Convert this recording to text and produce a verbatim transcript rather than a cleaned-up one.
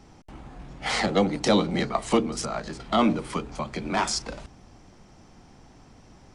Don't be telling me about foot massages. I'm the foot fucking master.